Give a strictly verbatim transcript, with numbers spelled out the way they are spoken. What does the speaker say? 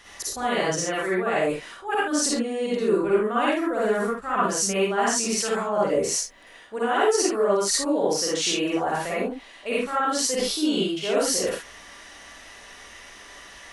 plans in every way. What must Amelia do but remind her brother of a promise made last Easter holidays? When I was a girl at school, said she, laughing, a promise that he, Joseph,